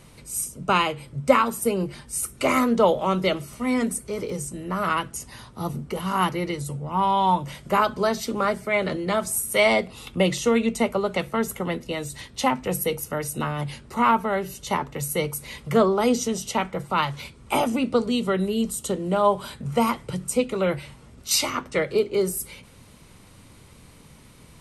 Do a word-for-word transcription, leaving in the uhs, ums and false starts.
by dousing scandal on them. Friends, it is not of God. It is wrong. God bless you, my friend. Enough said. Make sure you take a look at First Corinthians chapter six, verse nine, Proverbs chapter six, Galatians chapter five. Every believer needs to know that particular chapter. It is